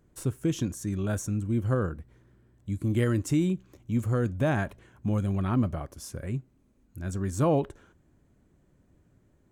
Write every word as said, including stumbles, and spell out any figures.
sufficiency lessons we've heard. You can guarantee you've heard that more than what I'm about to say. As a result,